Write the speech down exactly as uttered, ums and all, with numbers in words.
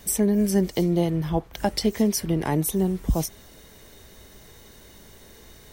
Einzelnen sind in den Hauptartikeln zu den einzelnen Prost